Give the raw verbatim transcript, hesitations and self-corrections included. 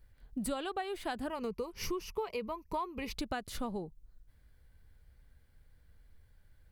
জলবায়ু সাধারণত শুষ্ক এবং কম বৃষ্টিপাত সহ।